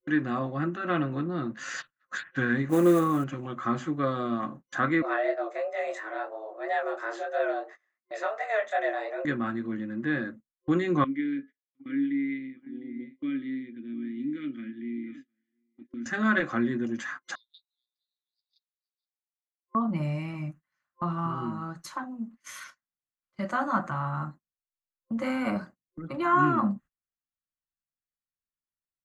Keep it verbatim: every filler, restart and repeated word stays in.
이 나오고 한다라는 거는 글쎄 이거는 정말 가수가 자기 관리도 굉장히 잘하고 왜냐하면 가수들은 이 성대결절이나 이런 게 많이 걸리는데 본인 관계 관리, 관리, 목 관리 그다음에 인간 관리 어떤 생활의 관리들을 잘 잘 그러네. 음. 아 참 대단하다. 근데 그 음. 그냥